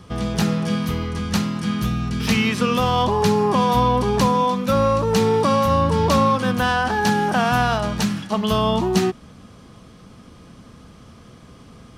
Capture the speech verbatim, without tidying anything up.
She's long gone and now I'm alone.